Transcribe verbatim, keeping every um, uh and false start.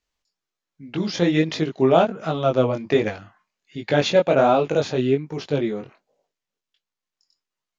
Dur seient circular en la davantera i caixa per a altre seient posterior.